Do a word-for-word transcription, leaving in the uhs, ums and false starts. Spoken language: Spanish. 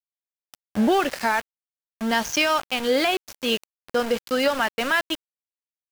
Burckhardt nació en Leipzig, donde estudió matemáticas